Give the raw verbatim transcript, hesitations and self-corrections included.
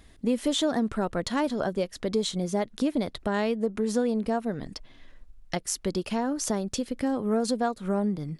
The official and proper title of the expedition is that given it by the Brazilian government, Expedição Científica Roosevelt Rondon.